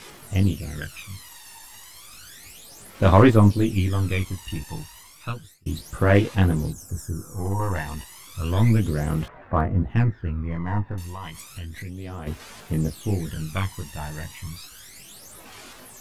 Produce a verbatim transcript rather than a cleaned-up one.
any direction. The horizontally elongated pupil helps these prey animals to see all around along the ground by enhancing the amount of light entering the eye in the forward and backward directions.